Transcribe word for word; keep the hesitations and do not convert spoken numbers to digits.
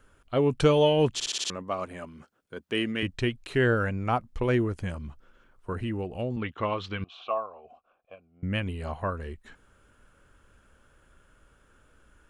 I will tell all children about him, that they may take care and not play with him, for he will only cause them sorrow and many a heartache.